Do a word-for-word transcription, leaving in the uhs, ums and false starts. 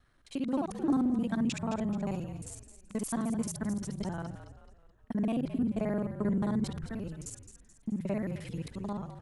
She dwelt among the untrodden ways, beside the springs of dove, a maiden there were none to praise, and very few to love.